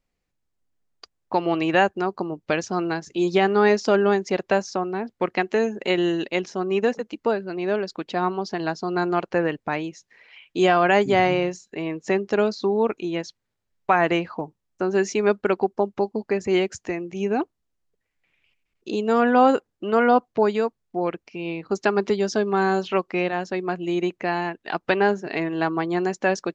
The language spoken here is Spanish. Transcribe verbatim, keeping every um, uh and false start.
comunidad, ¿no? Como personas. Y ya no es solo en ciertas zonas, porque antes el, el sonido, este tipo de sonido lo escuchábamos en la zona norte del país y ahora ya Ujú. es en centro, sur y es parejo. Entonces sí me preocupa un poco que se haya extendido y no lo, no lo apoyo porque justamente yo soy más rockera, soy más lírica. Apenas en la mañana estaba escuchando